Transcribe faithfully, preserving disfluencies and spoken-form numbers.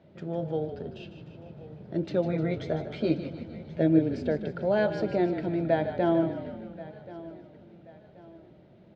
dual voltage until we reach that peak. Then we would start to collapse again, coming back down.